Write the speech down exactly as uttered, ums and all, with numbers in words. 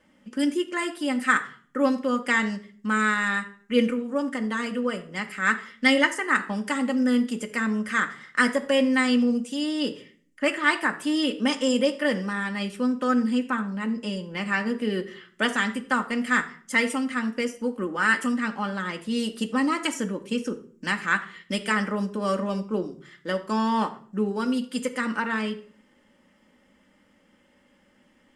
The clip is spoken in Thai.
พื้นที่ใกล้เคียงค่ะรวมตัวกันมาเรียนรู้ร่วมกันได้ด้วยนะคะในลักษณะของการดำเนินกิจกรรมค่ะอาจจะเป็นในมุมที่คล้ายๆกับที่แม่เอได้เกริ่นมาในช่วงต้นให้ฟังนั่นเองนะคะก็คือประสานติดต่อกันค่ะใช้ช่องทาง Facebook หรือว่าช่องทางออนไลน์ที่คิดว่าน่าจะสะดวกที่สุดนะคะในการรวมตัวรวมกลุ่มแล้วก็ดูว่ามีกิจกรรมอะไร